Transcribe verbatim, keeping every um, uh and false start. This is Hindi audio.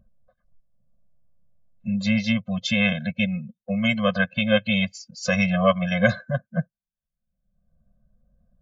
जी, जी, पूछिए, लेकिन उम्मीद मत रखिएगा कि स सही जवाब मिलेगा।